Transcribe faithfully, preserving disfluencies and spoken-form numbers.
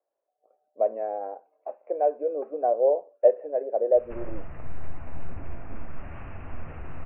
Baina azken aldion urdunago heltzen ari garela dirudi.